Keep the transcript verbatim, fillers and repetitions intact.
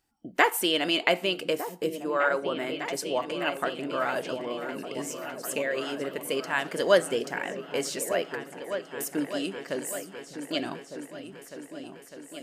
That's seen. I mean, I think if, if you're a woman just walking in a parking garage alone is scary, even if it's daytime, because it was daytime. It's just like spooky because, you know.